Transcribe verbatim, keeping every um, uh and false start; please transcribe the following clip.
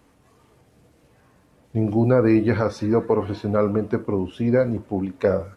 Ninguna de ellas ha sido profesionalmente producida ni publicada.